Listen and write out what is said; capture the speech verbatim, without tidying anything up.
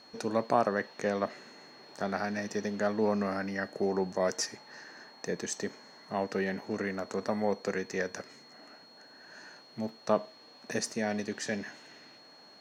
tulla parvekkeella. Täällähän ei tietenkään luonnonääniä kuulu, paitsi tietysti autojen hurina tuota moottoritietä. Mutta testiäänityksen